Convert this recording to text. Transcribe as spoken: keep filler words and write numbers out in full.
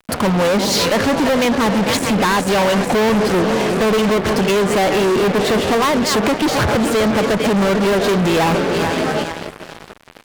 como este, relativamente à diversidade e ao encontro da língua portuguesa e, e dos seus falantes, o que é que isto representa para Timor de hoje em dia?